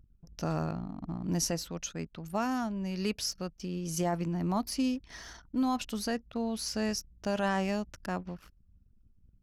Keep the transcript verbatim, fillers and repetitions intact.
а, не се случва и това, не липсват и изяви на емоции, но общо взето се старая така в